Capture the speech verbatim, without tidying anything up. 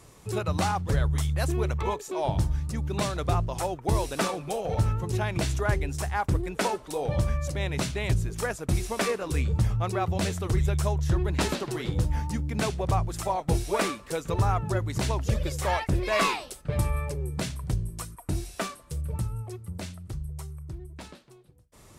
To the library, that's where the books are. You can learn about the whole world and know more. From Chinese dragons to African folklore, Spanish dances, recipes from Italy, unravel mysteries of culture and history. You can know about what's far away, cause the library's close, you can start today.